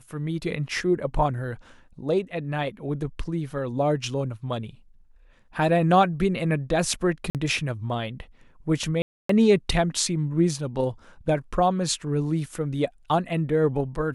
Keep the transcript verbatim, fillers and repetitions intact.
for me to intrude upon her late at night with the plea for a large loan of money. Had I not been in a desperate condition of mind, which made any attempt seem reasonable that promised relief from the unendurable burden